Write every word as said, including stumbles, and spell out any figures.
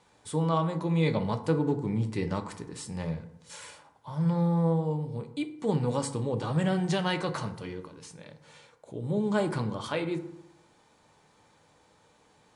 そんなアメコミ映画全く僕見てなくてですね、あのー、一本逃すともうダメなんじゃないか感というかですね、こう門外感が入り